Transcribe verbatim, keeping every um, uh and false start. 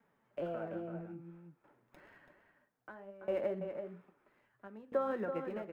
Eh, el, el, a mí todo lo que tiene que